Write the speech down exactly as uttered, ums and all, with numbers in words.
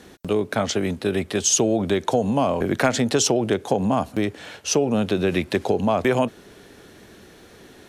Då kanske vi inte riktigt såg det komma. Vi kanske inte såg det komma. Vi såg nog inte det riktigt komma. Vi har